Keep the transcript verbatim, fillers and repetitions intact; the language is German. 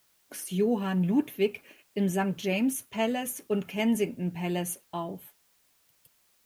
Johann Ludwig im Sankt James Palace und Kensington Palace auf.